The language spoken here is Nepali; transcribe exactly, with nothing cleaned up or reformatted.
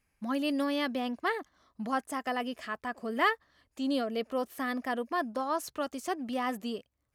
मैले नयाँ ब्याङ्कमा बच्चाका लागि खाता खोल्दा तिनीहरूले प्रोत्साहनका रूपमा दस प्रतिशत ब्याज दिए।